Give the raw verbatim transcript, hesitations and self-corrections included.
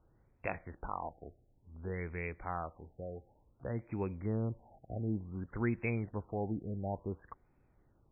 That's just powerful. Very, very powerful. So thank you again. I need three things before we end off this